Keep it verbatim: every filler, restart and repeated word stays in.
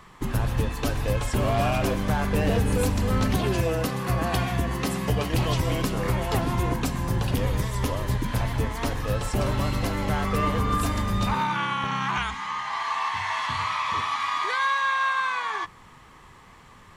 Háttérsz majd kell szól, hogy már beszélsz. Fogadjuk a fűtől. Kérdez van, háttérsz majd kell szól, hogy már beszélsz.